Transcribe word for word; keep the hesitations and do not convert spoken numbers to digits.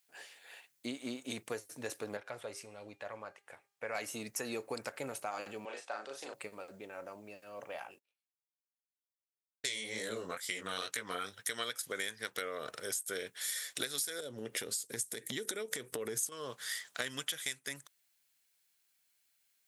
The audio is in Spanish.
Y, y, y pues después me alcanzó ahí sí una agüita aromática, pero ahí sí se dio cuenta que no estaba yo molestando, sino que más bien era un miedo real. Sí, me imagino, qué mal, qué mala experiencia, pero este le sucede a muchos. Este, yo creo que por eso hay mucha gente en